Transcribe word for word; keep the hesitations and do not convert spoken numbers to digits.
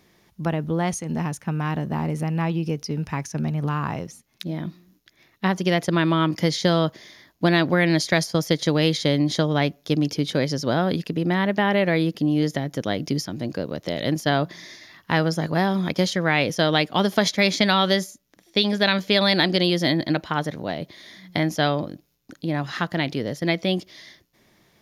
But a blessing that has come out of that is that now you get to impact so many lives. Yeah. I have to give that to my mom because she'll, when I, we're in a stressful situation, she'll like give me two choices. Well, you could be mad about it or you can use that to like do something good with it. And so I was like, well, I guess you're right. So like all the frustration, all this things that I'm feeling, I'm going to use it in, in a positive way. And so, you know, how can I do this? And I think